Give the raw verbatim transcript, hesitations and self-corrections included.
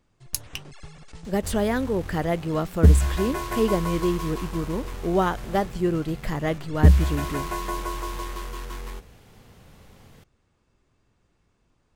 Gatriangle ka rangi wa forest green kaiganĩrĩirio igũrũ wa gathiũrũrĩ ka rangi wa mbirũirũ.